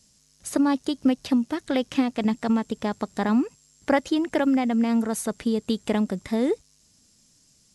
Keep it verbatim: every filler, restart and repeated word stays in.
สมาชิกมัชชัมพักเลขาคณะกรรมการปกครองประธานกรมนายดำนางรัฐสภาตีกรมกังเธอ